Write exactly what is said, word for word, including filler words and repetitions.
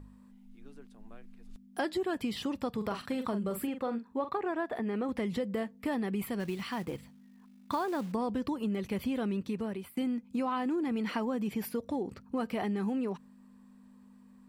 أجرت الشرطة تحقيقا بسيطا وقررت أن موت الجدة كان بسبب الحادث. قال الضابط إن الكثير من كبار السن يعانون من حوادث السقوط وكأنهم يح...